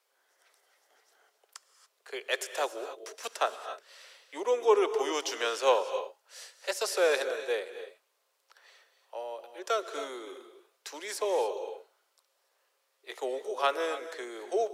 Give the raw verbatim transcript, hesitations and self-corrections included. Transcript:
그 애틋하고 풋풋한 이런 거를 보여주면서 했었어야 했는데 어 일단 그 둘이서 이렇게 오고 가는 그 호흡